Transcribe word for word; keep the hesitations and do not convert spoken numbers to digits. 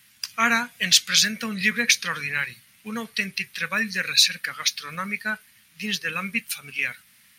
Ara ens presenta un llibre extraordinari, un autèntic treball de recerca gastronòmica dins de l'àmbit familiar.